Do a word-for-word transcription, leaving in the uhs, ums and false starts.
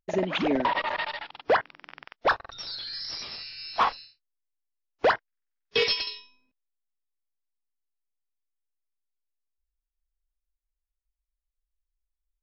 in here.